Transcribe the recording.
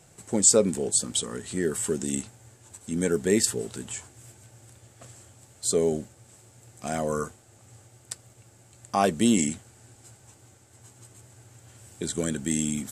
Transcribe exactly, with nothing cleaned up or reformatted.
zero point seven volts, I'm sorry, here for the emitter base voltage. So our I B is going to be